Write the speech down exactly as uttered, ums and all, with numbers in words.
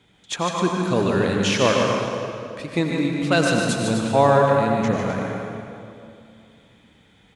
Chocolate color and sharp, piquantly pleasant when hard and dry.